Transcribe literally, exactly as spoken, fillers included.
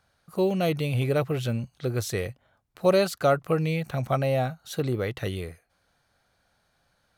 खौ नायदिं हैग्राफोरजों लोगोसे फरेस्ट गार्डफोरनि थांफानाया सोलिबाय थायो।